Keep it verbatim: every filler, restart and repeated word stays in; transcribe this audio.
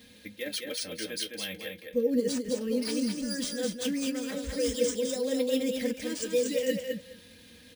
The guest was under his blanket. Bonus point, any version of Dream I previously eliminated contested.